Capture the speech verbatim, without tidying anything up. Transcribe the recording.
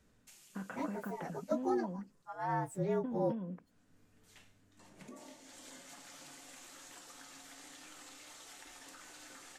あ、かっこよかったな。男の子とかはそれをこう、うんうん、